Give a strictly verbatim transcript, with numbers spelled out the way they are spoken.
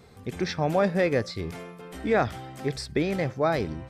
একটু সময় হয়ে গেছে। ইয়া, ইটস বিন এ হোয়াইল।